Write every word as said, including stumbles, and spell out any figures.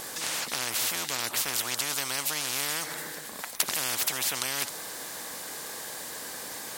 uh, shoeboxes. We do them every year uh, through Samaritan.